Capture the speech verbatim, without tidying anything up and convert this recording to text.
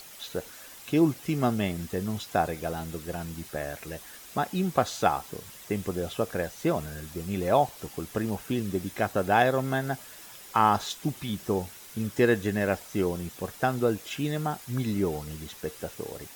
che ultimamente non sta regalando grandi perle, ma in passato, al tempo della sua creazione, nel duemilaotto, col primo film dedicato ad Iron Man, ha stupito intere generazioni, portando al cinema milioni di spettatori.